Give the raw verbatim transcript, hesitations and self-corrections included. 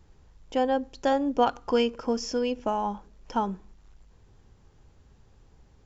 Johathan bought Kueh Kosui for Tom